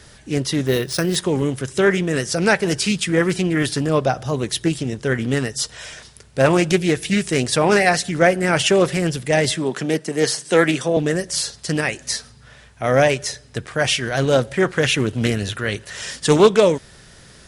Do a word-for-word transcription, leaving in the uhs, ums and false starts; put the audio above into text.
into the Sunday school room for thirty minutes. I'm not going to teach you everything there is to know about public speaking in thirty minutes, but I want to give you a few things. So I want to ask you right now, a show of hands of guys who will commit to this thirty whole minutes tonight. All right, the pressure. I love peer pressure with men is great. So we'll go.